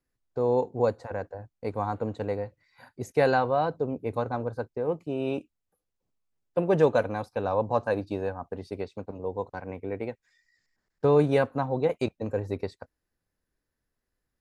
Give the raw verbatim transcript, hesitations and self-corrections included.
तो वो अच्छा रहता है, एक वहां तुम चले गए। इसके अलावा तुम एक और काम कर सकते हो कि तुमको जो करना है उसके अलावा बहुत सारी चीजें हैं वहाँ पे ऋषिकेश में तुम लोगों को करने के लिए, ठीक है। तो ये अपना हो गया एक दिन का ऋषिकेश का।